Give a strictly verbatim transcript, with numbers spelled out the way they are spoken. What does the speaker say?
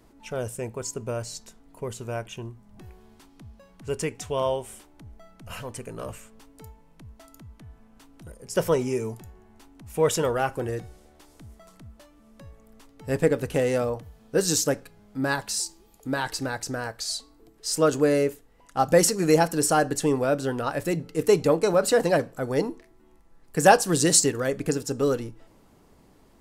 I'm trying to think, what's the best course of action? Does I take twelve? I don't take enough. It's definitely you. Force in Araquanid. They pick up the K O. This is just like max, max, max, max. Sludge Wave. Uh, basically, they have to decide between webs or not. If they if they don't get webs here, I think I, I win. Because that's resisted, right? Because of its ability.